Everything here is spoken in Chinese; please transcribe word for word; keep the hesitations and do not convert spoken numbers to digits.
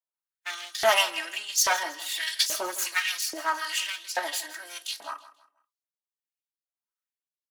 嗯，在你们的印象很深，除了机关上喜欢的是让你印象很深刻的地方。